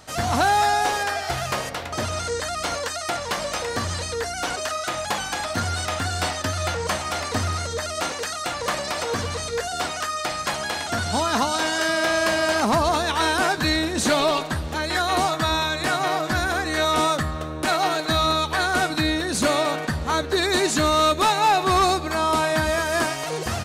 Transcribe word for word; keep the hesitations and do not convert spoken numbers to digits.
عبدي شباب